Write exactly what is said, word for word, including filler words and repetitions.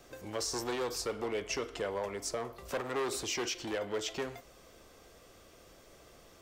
Воссоздается более четкий овал лица, формируются щечки-яблочки.